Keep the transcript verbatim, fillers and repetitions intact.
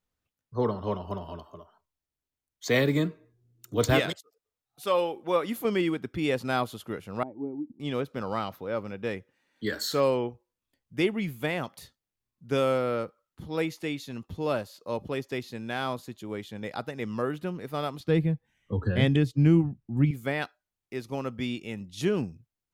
Hold on, hold on, hold on, hold on, hold on. Say it again. What's happening? Yeah. So, well, you're familiar with the P S Now subscription, right? Well, you know, it's been around forever and a day. Yes. So they revamped the PlayStation Plus or PlayStation Now situation. They, I think they merged them, if I'm not mistaken. Okay. And this new revamp is going to be in June.